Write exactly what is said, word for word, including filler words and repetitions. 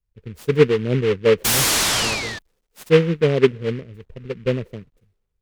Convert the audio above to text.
a considerable number of locomotive drivers still regarded him as a public benefactor.